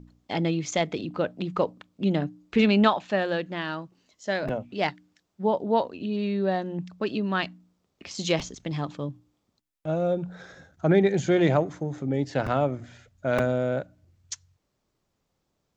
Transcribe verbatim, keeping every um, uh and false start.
I know you've said that you've got you've got you know presumably not furloughed now. So no. yeah, what what you um what you might suggest that's been helpful? Um, I mean, it was really helpful for me to have uh,